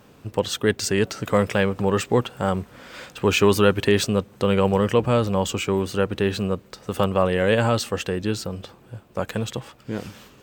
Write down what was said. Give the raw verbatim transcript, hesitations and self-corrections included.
But it's great to see it, the current climate of motorsport. Um, I suppose shows the reputation that Donegal Motor Club has, and also shows the reputation that the Finn Valley area has for stages and yeah, that kind of stuff. Yeah.